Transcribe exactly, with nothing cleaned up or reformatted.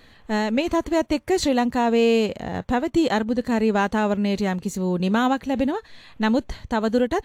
මේ තත්ත්වයට එක්ක ශ්‍රී ලංකාවේ පැවති අර්බුදකාරී වාතාවරණයට යම් කිසි වූ නිමාවක් ලැබෙනවා. නමුත් තවදුරටත්